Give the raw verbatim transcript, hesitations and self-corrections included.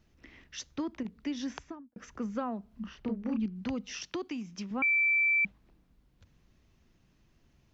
Что ты? Ты же сам так сказал, что будет дочь. Что ты издеваешься?